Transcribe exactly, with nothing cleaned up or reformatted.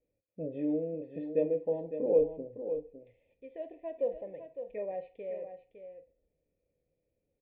de um sistema informa para o outro. Isso é outro fator também, que eu acho que é